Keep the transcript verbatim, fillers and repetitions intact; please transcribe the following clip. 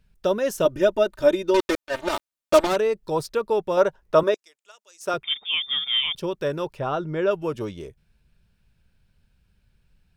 તમે સભ્યપદ ખરીદો તે પહેલાં, તમારે કોસ્ટ્કો પર તમે કેટલા પૈસા ખર્ચવા જઈ રહ્યા છો તેનો ખ્યાલ મેળવવો જોઈએ.